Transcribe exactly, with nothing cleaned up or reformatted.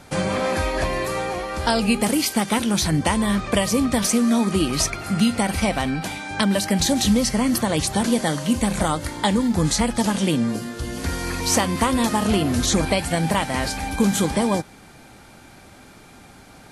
El guitarrista Carlos Santana presenta el seu nou disc, Guitar Heaven, amb les cançons més grans de la història del guitar rock en un concert a Berlín. Santana a Berlín, sorteig d'entrades. Consulteu el